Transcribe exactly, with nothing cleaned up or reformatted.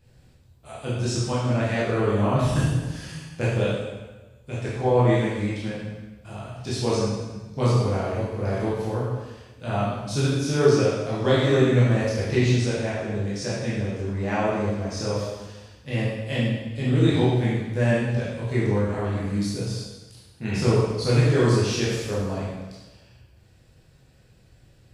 a disappointment I had early on that the that the quality of engagement uh, just wasn't wasn't what I hoped what I hoped for. Um, so, that, so there was a, a regulating of my expectations that happened, and accepting of the reality of myself, and and and really hoping then that, okay, Lord, how are you going to use this? Mm-hmm. So so I think there was a shift from like